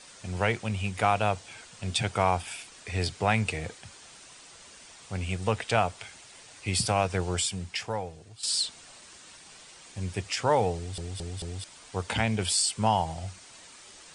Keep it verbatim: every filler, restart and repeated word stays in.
And right when he got up and took off his blanket, when he looked up, he saw there were some trolls. And the trolls were kind of small,